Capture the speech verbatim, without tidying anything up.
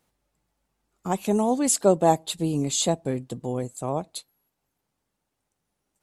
I can always go back to being a shepherd, the boy thought.